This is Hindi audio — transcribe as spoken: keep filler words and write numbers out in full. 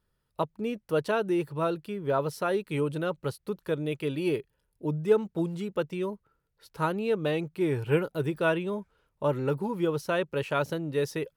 अपनी त्वचा देखभाल की व्यावसायिक योजना प्रस्तुत करने के लिए उद्यम पूँजीपतियों, स्थानीय बैंक के ऋण अधिकारियों और लघु व्यवसाय प्रशासन जैसे